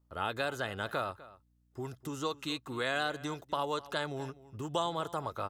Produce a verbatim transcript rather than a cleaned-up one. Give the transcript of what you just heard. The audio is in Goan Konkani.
रागार जायनाका, पूण तुजो केक वेळार दिवंक पावत काय म्हूण दुबाव मारता म्हाका.